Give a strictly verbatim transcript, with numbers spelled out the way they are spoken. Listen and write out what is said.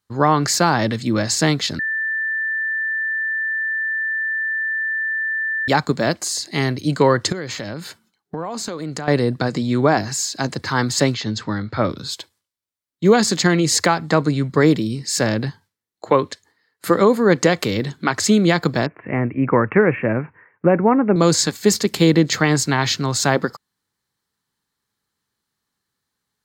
wrong side of U S sanctions. Yakubets and Igor Turashev were also indicted by the U S at the time sanctions were imposed. U S Attorney Scott W. Brady said, quote, "For over a decade, Maxim Yakubets and Igor Turashev led one of the most sophisticated transnational cyber